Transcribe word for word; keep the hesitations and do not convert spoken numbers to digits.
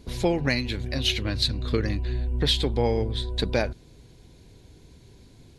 full range of instruments including crystal bowls, Tibet